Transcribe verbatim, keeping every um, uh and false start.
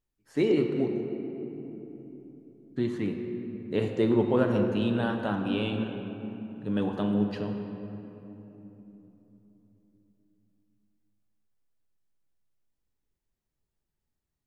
Sí, pu- sí, sí. Este grupo de Argentina también, que me gusta mucho.